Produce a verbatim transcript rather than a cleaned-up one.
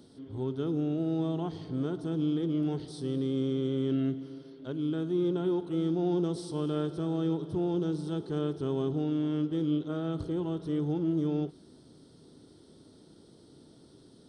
هدى ورحمة للمحسنين الذين يقيمون الصلاة ويؤتون الزكاة وهم بالآخرة هم يوقنون.